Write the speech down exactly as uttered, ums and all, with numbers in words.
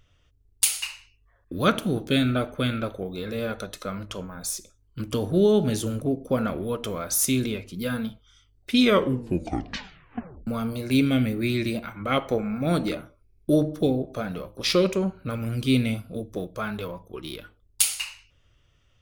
Watu hupenda kwenda kuogelea katika mto Masi. Mto huo umezungukwa na uoto wa asili ya kijani, pia upo kati mwa milima miwili ambapo mmoja upo upande wa kushoto na mwingine upo upande wa kulia.